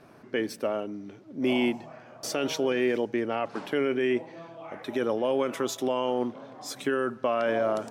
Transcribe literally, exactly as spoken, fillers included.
based on need. Essentially, it'll be an opportunity to get a low-interest loan secured by uh,